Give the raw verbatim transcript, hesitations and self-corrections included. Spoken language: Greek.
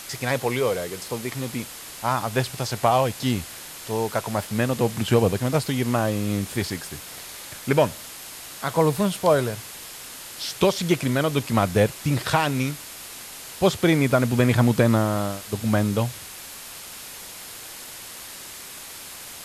ξεκινάει πολύ ωραία, γιατί στο δείχνει ότι α, δες που θα σε πάω εκεί, το κακομαθημένο, το πλουσιόπεδο, και μετά στο γυρνάει τριακόσια εξήντα. Λοιπόν, ακολουθούν spoiler. Στο συγκεκριμένο ντοκιμαντέρ την χάνει. Πώς πριν ήταν που δεν είχαμε ούτε ένα ντοκουμέντο?